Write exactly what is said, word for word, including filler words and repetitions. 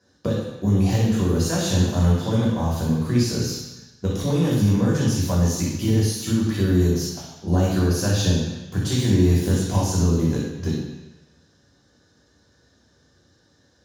But when we head into a recession, unemployment often increases. The point of the emergency fund is to get us through periods like a recession, particularly if there's a possibility that, that